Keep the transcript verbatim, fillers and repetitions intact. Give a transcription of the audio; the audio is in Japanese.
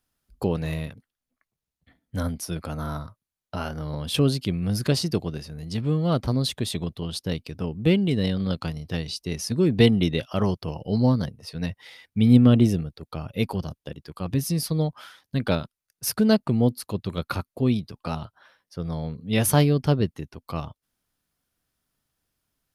こうね、なんつうかな、あの、正直難しいとこですよね。自分は楽しく仕事をしたいけど、便利な世の中に対してすごい便利であろうとは思わないんですよね。ミニマリズムとかエコだったりとか、別にその、なんか、少なく持つことがかっこいいとか、その、野菜を食べてとか、